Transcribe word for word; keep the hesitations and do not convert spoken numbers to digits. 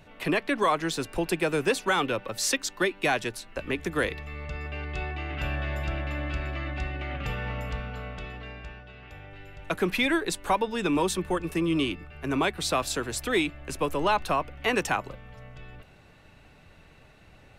Connected Rogers has pulled together this roundup of six great gadgets that make the grade. A computer is probably the most important thing you need, and the Microsoft Surface three is both a laptop and a tablet.